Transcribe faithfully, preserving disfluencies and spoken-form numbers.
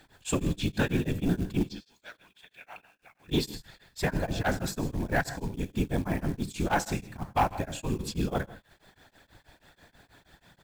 Solicitările vin în timp ce Guvernul General Antagonist se angajează să urmărească obiective mai ambițioase ca parte a soluțiilor